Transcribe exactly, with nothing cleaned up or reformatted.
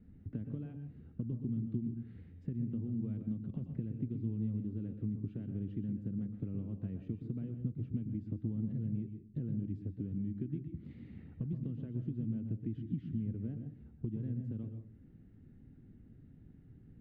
alá. A dokumentum szerint a Homeguardnak azt kellett igazolnia, hogy az elektronikus árverési rendszer megfelel a hatályos jogszabályoknak és megbízhatóan ellenőrizhetően működik. A biztonságos üzemeltetés ismérve, hogy a rendszer a